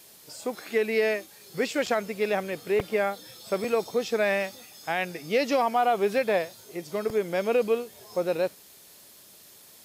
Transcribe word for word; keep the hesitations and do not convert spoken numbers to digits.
सुख के लिए, विश्व शांति के लिए हमने प्रे किया, सभी लोग खुश रहे एंड ये जो हमारा विजिट है it's going to be memorable for the rest